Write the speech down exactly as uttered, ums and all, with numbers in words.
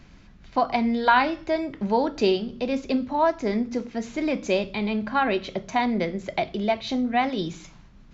For enlightened voting, it is important to facilitate and encourage attendance at election rallies.